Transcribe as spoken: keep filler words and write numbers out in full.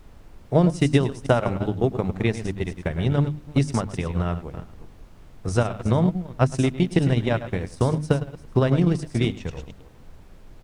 Он сидел в старом глубоком кресле перед камином и смотрел на огонь. За окном ослепительно яркое солнце клонилось к вечеру.